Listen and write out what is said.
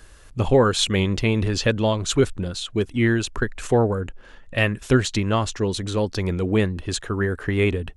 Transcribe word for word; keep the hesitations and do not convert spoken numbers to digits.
The horse maintained his headlong swiftness, with ears pricked forward and thirsty nostrils exulting in the wind his career created.